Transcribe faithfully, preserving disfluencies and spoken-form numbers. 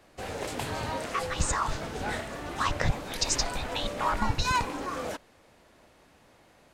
At myself. Why couldn't we just have been made normal people?